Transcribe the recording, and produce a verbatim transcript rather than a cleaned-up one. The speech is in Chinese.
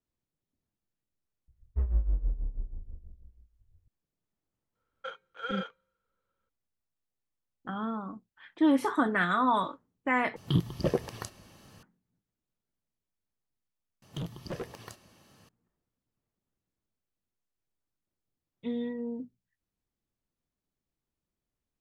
嗯，哦，这个游戏好难哦，在嗯